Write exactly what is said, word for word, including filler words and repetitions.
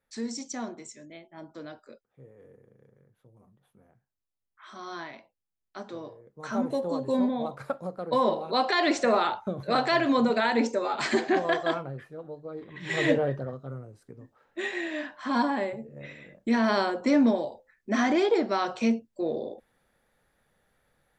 通じちゃうんですよね、なんとなく。へえ、そうなんですね。はい。あと、えー、わかる韓国人はでしょ？わ語も、か、わかる人を、は わかる人は、わかるものがある人は。僕はわからないですよ。僕は混ぜられたらわからないですけど。はい。えいやー、でも、慣れれば結構